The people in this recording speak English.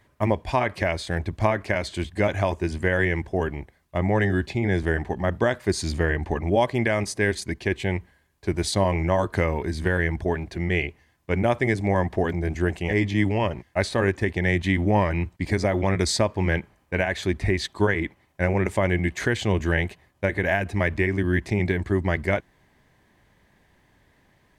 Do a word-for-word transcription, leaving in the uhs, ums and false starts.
I'm a podcaster, and to podcasters, gut health is very important. My morning routine is very important. My breakfast is very important. Walking downstairs to the kitchen to the song Narco is very important to me. But nothing is more important than drinking A G one. I started taking A G one because I wanted a supplement that actually tastes great, and I wanted to find a nutritional drink that I could add to my daily routine to improve my gut.